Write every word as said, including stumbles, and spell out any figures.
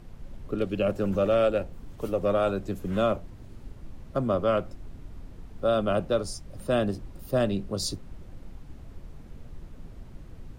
كل بدعة ضلالة، كل ضلالة في النار. أما بعد، فمع الدرس الثاني الثاني والست